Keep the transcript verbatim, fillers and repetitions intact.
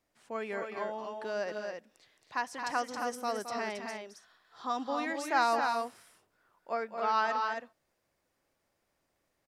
for your, for your own, own good. good. Pastor, Pastor tells, tells us this all the time. time. Humble, Humble yourself, yourself, or God, God